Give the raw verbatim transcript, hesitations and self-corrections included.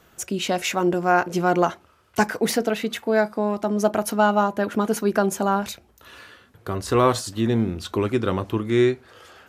šéf Švandova divadla. Tak už se trošičku jako tam zapracováváte, už máte svůj kancelář? Kancelář sdílím s kolegy dramaturgy